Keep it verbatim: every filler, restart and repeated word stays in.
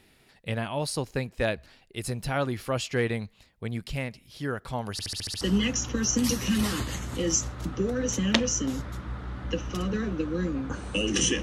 And I also think that it's entirely frustrating when you can't hear a conversation. The next person to come up is Boris Anderson, the father of the room. Oh, shit.